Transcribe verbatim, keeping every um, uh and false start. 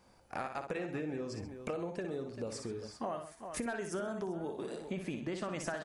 a aprender mesmo, para não ter medo das coisas. Ó, finalizando, enfim, deixa uma mensagem